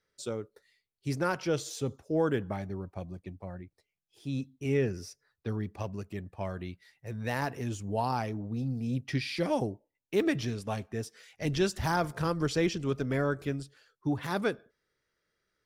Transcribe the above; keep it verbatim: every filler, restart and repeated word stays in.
So he's not just supported by the Republican Party. He is the Republican Party. And that is why we need to show images like this and just have conversations with Americans who haven't